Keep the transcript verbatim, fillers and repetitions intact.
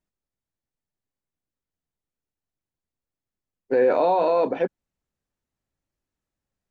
اه اه بحب.